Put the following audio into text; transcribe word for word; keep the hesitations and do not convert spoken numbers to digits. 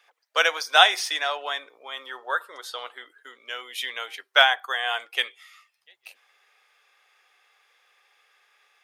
but it was nice, you know, when, when you're working with someone who, who knows you, knows your background, can